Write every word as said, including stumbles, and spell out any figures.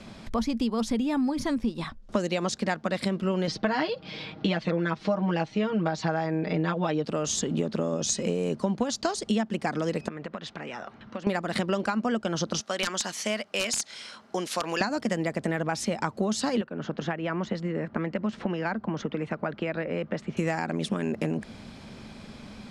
Positivo sería muy sencilla. Podríamos crear, por ejemplo, un spray y hacer una formulación basada en, en agua y otros, y otros eh, compuestos y aplicarlo directamente por sprayado. Pues mira, por ejemplo, en campo lo que nosotros podríamos hacer es un formulado que tendría que tener base acuosa y lo que nosotros haríamos es directamente pues, fumigar como se utiliza cualquier eh, pesticida ahora mismo en... en